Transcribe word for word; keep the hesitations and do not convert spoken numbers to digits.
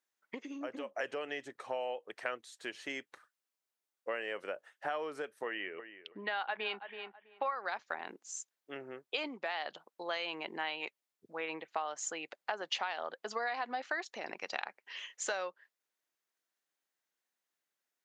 I don't. I don't need to call the Countess to sheep or any of that. How is it for you? No, I mean, I mean, for reference, mm-hmm. in bed, laying at night, waiting to fall asleep as a child is where I had my first panic attack. So